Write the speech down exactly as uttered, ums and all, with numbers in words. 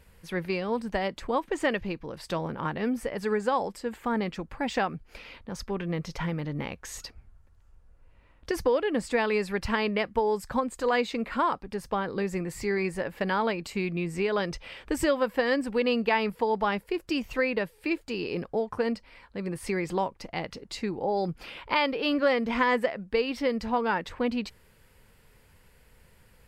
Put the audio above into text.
It's revealed that twelve percent of people have stolen items as a result of financial pressure. Now, sport and entertainment are next. To sport, and Australia's retained netball's Constellation Cup despite losing the series finale to New Zealand. The Silver Ferns winning Game four by fifty-three to fifty in Auckland, leaving the series locked at two all. And England has beaten Tonga twenty-two.